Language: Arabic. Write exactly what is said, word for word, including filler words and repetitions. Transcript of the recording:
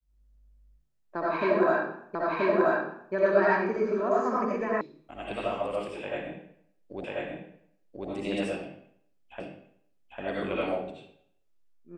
طب حلو قوي. طب حلو قوي. يلا بقى نبتدي في الوصفة، انت كده. انا كده حضرت الحاجة والحاجة والدنيا تمام. الحاجة الحاجة كلها موجودة.